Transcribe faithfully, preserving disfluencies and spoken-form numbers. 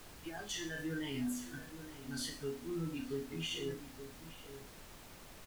Piace la violenza, ma se qualcuno vi colpisce